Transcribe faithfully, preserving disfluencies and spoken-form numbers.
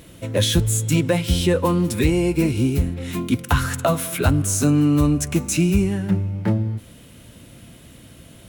Er schützt die Bäche und Wege hier, gibt Acht auf Pflanzen und Getier.